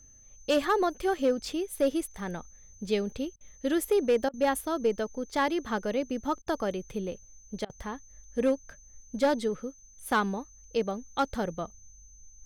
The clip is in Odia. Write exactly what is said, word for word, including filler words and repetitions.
ଏହା ମଧ୍ୟ ହେଉଛି ସେହି ସ୍ଥାନ, ଯେଉଁଠି ଋଷି ବେଦବ୍ୟାସ ବେଦକୁ ଚାରି ଭାଗରେ ବିଭକ୍ତ କରିଥିଲେ, ଯଥା ଋକ୍, ଯଜୁଃ, ସାମ ଏବଂ ଅଥର୍ବ ।